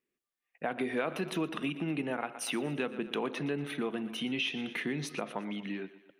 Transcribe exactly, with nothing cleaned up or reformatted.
Er gehörte zur dritten Generation der bedeutenden florentinischen Künstlerfamilie.